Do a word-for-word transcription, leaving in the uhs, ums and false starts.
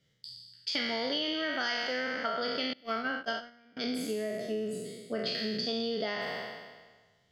Timoleon revived the republican form of government in Syracuse, which continued after.